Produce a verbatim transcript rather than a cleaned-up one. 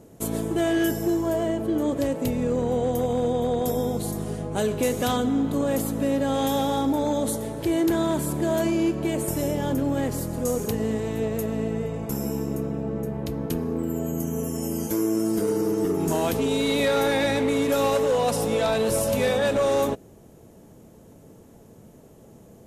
Del pueblo de Dios, al que tanto esperamos que nazca y que sea nuestro Rey. María, he mirado hacia el cielo